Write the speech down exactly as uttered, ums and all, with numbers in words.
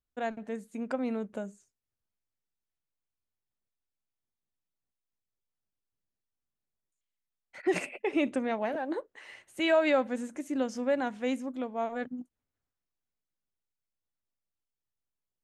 durante cinco minutos. Y tú, mi abuela, ¿no? Sí, obvio, pues es que si lo suben a Facebook lo va a ver.